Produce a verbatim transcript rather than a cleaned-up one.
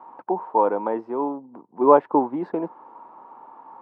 por fora, mas eu, eu acho que eu vi isso aí no